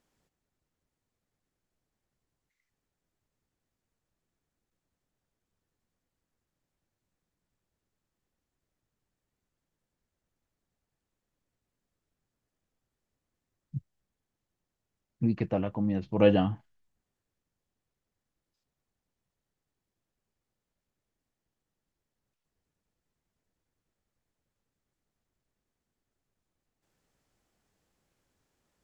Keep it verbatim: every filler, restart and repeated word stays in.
¿Y qué tal la comida es por allá?